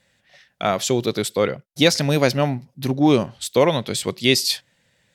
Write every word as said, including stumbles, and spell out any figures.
всю вот эту историю. Если мы возьмем другую сторону, то есть вот есть